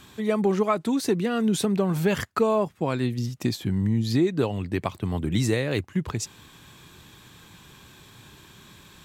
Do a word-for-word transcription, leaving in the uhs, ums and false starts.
Bien, bonjour à tous. Eh bien, nous sommes dans le Vercors pour aller visiter ce musée dans le département de l'Isère et plus précisément